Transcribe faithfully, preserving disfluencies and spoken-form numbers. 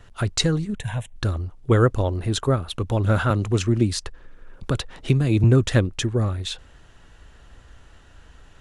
I tell you to have done, whereupon his grasp upon her hand was released, but he made no attempt to rise.